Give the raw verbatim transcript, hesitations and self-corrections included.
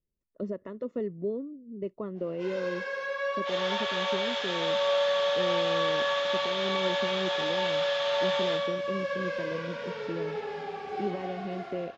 O sea, tanto fue el boom de cuando ellos sacaron esa canción que eh, sacaron una versión en italiano. Y es que la versión en, en italiano es chida. Y varias gente